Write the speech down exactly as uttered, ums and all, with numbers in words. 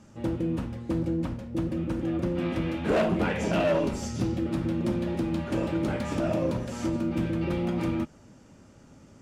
Cook my toast! Cook my toast!